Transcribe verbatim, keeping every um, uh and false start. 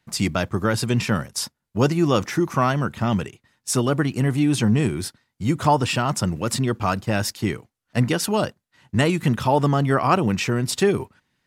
To you by Progressive Insurance. Whether you love true crime or comedy, celebrity interviews or news, you call the shots on what's in your podcast queue. And guess what? Now you can call them on your auto insurance too.